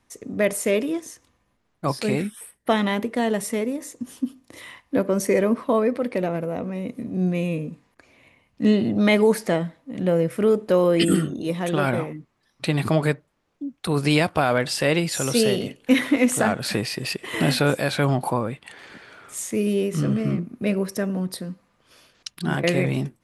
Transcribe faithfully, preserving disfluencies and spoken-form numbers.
ver series. Ok. Soy fanática de las series. Lo considero un hobby porque la verdad me, me, me gusta, lo disfruto y, y es algo Claro. que... Tienes como que tus días para ver series y solo series. Sí, Claro, exacto. sí, sí, sí. Eso, eso es un hobby. Sí, eso me, Ujú. me gusta mucho. Ah, qué Ver, bien.